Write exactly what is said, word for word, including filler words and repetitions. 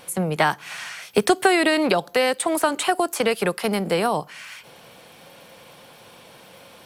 했습니다. 이 투표율은 역대 총선 최고치를 기록했는데요.